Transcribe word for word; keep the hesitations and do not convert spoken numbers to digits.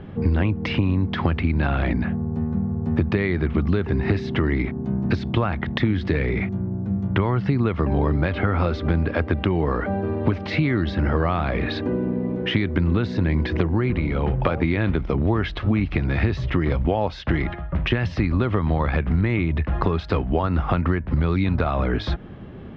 nineteen twenty-nine. The day that would live in history as Black Tuesday. Dorothy Livermore met her husband at the door with tears in her eyes. She had been listening to the radio by the end of the worst week in the history of Wall Street. Jesse Livermore had made close to one hundred million dollars.